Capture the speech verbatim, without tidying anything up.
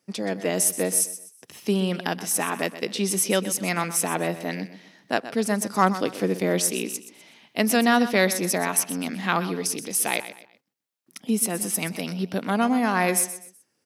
of this, this theme of the Sabbath, that Jesus healed this man on the Sabbath, and that presents a conflict for the Pharisees. And so now the Pharisees are asking him how he received his sight. He says the same thing. He put mud on my eyes